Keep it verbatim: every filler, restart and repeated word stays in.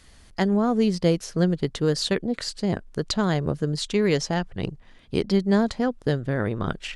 And while these dates limited to a certain extent the time of the mysterious happening, it did not help them very much.